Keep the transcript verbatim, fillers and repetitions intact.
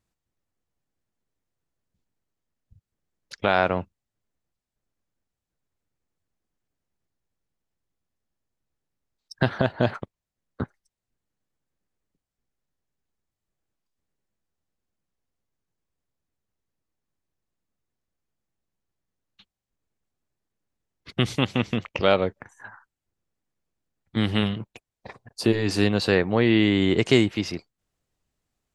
Claro. Claro. Ujú. Sí, sí, no sé, muy... Es que es difícil.